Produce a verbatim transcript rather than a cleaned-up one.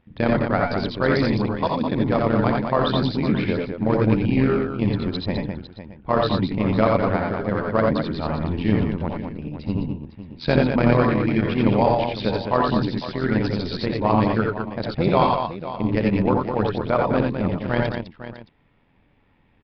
Democrats is praising Republican Governor Mike Parson's leadership more than a year into his tenure. Parson became governor after Eric Greitens resigned in June twenty eighteen. Senate Minority Leader Gina Walsh says Parson's experience as a state lawmaker has paid off in getting workforce development and transit